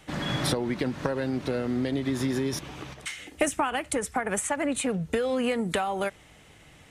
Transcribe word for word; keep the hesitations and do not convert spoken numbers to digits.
So we can prevent uh, many diseases. His product is part of a seventy-two billion dollars